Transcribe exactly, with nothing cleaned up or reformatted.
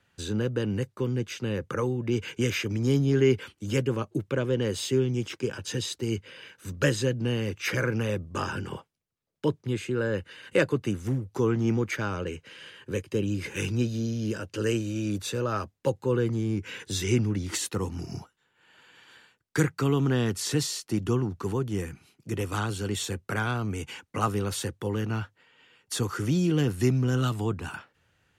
z nebe nekonečné proudy, jež měnily jedva upravené silničky a cesty v bezedné černé bahno. Potměšilé jako ty vůkolní močály, ve kterých hnijí a tlejí celá pokolení zhynulých stromů. Krkolomné cesty dolů k vodě, kde vázaly se prámy, plavila se polena, co chvíle vymlela voda.